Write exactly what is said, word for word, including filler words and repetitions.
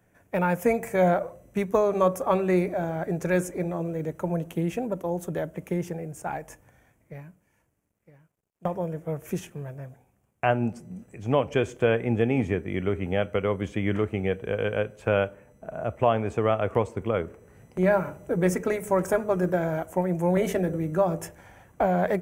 And I think uh, people not only uh, interested in only the communication, but also the application inside. Yeah, yeah. Not only for fishermen. I mean. And it's not just uh, Indonesia that you're looking at, but obviously you're looking at, uh, at uh, applying this around, across the globe. Yeah, basically, for example, the, the, from information that we got, uh,